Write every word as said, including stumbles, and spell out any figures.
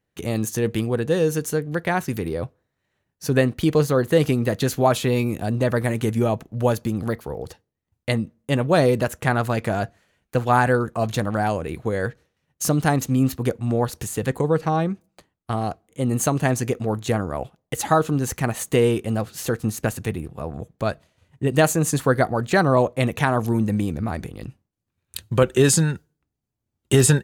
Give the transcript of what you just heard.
And instead of being what it is, it's a Rick Astley video. So then people started thinking that just watching uh, Never Gonna Give You Up was being Rickrolled. And in a way, that's kind of like a the ladder of generality, where sometimes memes will get more specific over time, uh, and then sometimes they get more general. It's hard for them to kind of stay in a certain specificity level, but that's an instance where it got more general, and it kind of ruined the meme, in my opinion. But isn't isn't